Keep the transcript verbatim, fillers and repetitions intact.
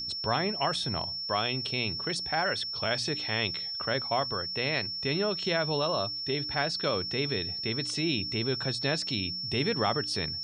It's Brian Arsenault, Brian King, Chris Paris, Classic Hank, Craig Harper, Dan, Daniel Chiavolella, Dave Pasco, David, David C., David Kuznetsky, David Robertson,